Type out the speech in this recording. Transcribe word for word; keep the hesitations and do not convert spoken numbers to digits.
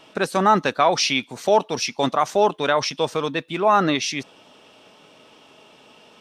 impresionante, că au și forturi și contraforturi, au și tot felul de piloane și